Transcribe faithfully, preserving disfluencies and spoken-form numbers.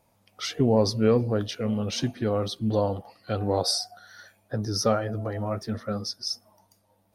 She was built by German shipyards Blohm and Voss and designed by Martin Francis.